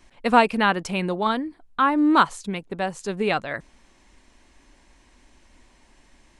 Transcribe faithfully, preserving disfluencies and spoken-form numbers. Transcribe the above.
If I cannot attain the one, I must make the best of the other.